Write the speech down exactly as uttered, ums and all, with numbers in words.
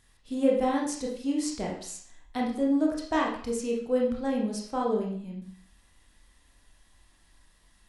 He advanced a few steps and then looked back to see if Gwynplaine was following him.